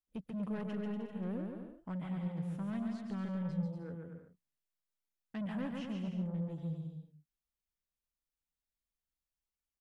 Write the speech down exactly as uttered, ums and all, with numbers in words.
It congratulated her on having the finest diamonds in Europe, and hoped she would remember him.